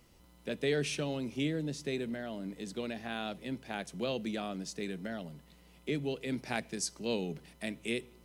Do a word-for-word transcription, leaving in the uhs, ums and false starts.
that they are showing here in the state of Maryland is going to have impacts well beyond the state of Maryland. It will impact this globe, and it